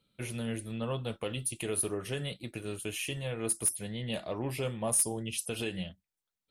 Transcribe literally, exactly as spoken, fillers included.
международной политики разоружения и предотвращения распространения оружия массового уничтожения.